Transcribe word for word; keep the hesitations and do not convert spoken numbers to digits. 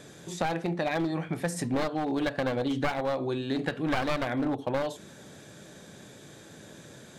بص عارف انت العامل يروح مفسد دماغه ويقول لك انا ماليش دعوه واللي انت تقول لي عليه انا اعمله وخلاص.